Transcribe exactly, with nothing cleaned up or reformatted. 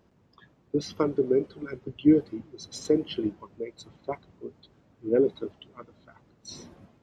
This fundamental ambiguity is essentially what makes a fact point relative to other facts.